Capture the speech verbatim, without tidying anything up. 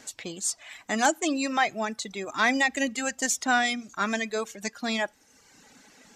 piece. Another thing you might want to do, I'm not going to do it this time. I'm going to go for the cleanup